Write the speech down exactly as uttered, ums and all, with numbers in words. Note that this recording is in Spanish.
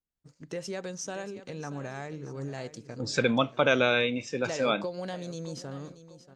te hacía pensar al- en la moral o en la ética, Un ¿no? sermón para la inicio de la Claro, cebana. como una minimisa, ¿no?